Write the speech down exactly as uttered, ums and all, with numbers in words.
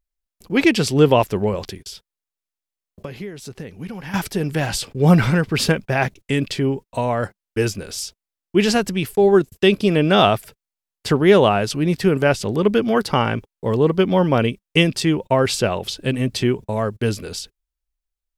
We could just live off the royalties. But here's the thing. We don't have to invest one hundred percent back into our business. We just have to be forward thinking enough to realize we need to invest a little bit more time or a little bit more money into ourselves and into our business.